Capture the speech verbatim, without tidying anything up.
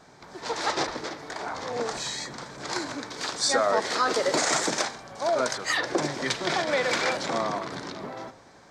Oh, shoot. Sorry. I'll get it. Oh. That's okay. Thank you. I made it good. Oh.